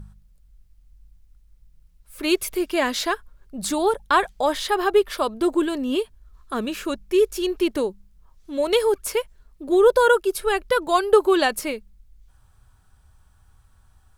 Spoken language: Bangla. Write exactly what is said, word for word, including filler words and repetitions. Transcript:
ফ্রিজ থেকে আসা জোর আর অস্বাভাবিক শব্দগুলো নিয়ে আমি সত্যিই চিন্তিত, মনে হচ্ছে গুরুতর কিছু একটা গণ্ডগোল আছে।